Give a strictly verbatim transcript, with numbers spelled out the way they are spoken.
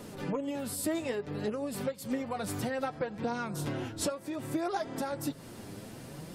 When you sing it, it always makes me want to stand up and dance. So if you feel like dancing,